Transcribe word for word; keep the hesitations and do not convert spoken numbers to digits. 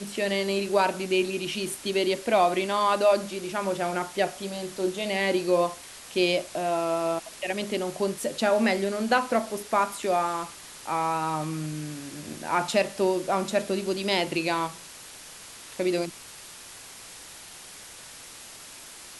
attenzione nei riguardi dei liricisti veri e propri, no? Ad oggi, diciamo, c'è un appiattimento generico che eh, chiaramente non conse- cioè, o meglio, non dà troppo spazio a, a, mm, a certo- a un certo tipo di metrica, capito?